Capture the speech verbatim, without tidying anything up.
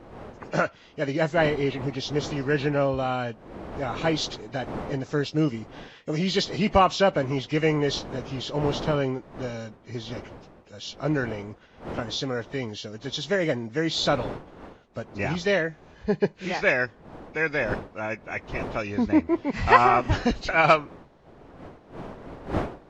yeah, the F B I agent who just missed the original uh, uh, heist that in the first movie. I mean, he's just he pops up and he's giving this that he's almost telling the his like this underling kind of similar things. So it's just very again very subtle, but yeah. he's there. he's yeah. there. They're there. I I can't tell you his name. um, um,